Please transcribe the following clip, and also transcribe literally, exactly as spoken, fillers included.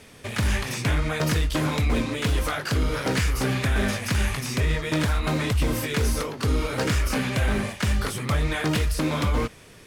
And I might take you home with me if I could tonight. And baby, I'ma make you feel so good tonight, 'cause we might not get tomorrow.